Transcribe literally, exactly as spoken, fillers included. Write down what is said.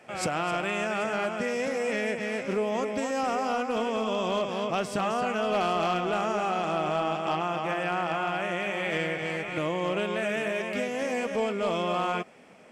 सारियां दे रोंदियां नो हसाण वाला आ गया है, नूर लेके बोलो आ